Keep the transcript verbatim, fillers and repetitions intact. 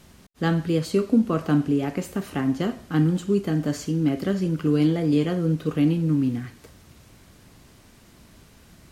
L'ampliació comporta ampliar aquesta franja en uns vuitanta-cinc metres incloent la llera d'un torrent innominat.